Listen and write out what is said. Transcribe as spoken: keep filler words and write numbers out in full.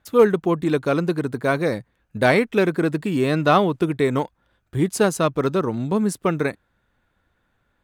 Miss world போட்டில கலந்துக்கிறதுக்காக டயட்ல இருக்கிறதுக்கு ஏன் தான் ஒத்துக்கிட்டேனோ! பீட்சா சாப்பிறத ரொம்ப மிஸ் பண்றேன்.